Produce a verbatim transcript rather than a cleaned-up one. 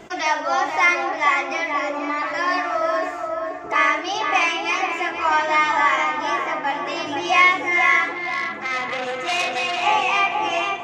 Udah bosan belajar di rumah terus. Kami pengen sekolah lagi seperti biasa. A B C D E F G